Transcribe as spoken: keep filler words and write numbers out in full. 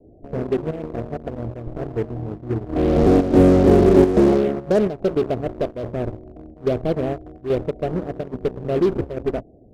selanjutnya dapat mengembangkan body modul. Dan masuk di tahap step dasar. Biasanya, biar kami akan ikut kembali supaya tidak